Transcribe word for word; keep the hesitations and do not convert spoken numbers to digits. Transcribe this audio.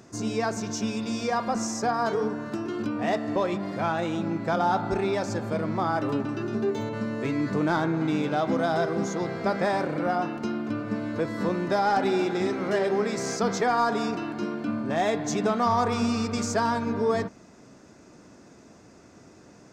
Sia Sicilia passarono e poi cai in Calabria se fermarono. Ventun anni lavorarono sotto terra per fondare le regole sociali, leggi d'onori di sangue.